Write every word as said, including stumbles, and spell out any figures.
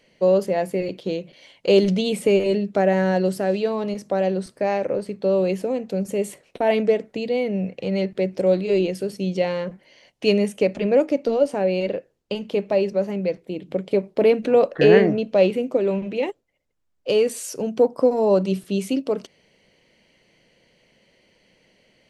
todo se hace de que el diésel para los aviones, para los carros y todo eso. Entonces, para invertir en, en el petróleo y eso sí ya tienes que, primero que todo, saber en qué país vas a invertir. Porque, por ejemplo, Ok, en mi país, en Colombia, es un poco difícil porque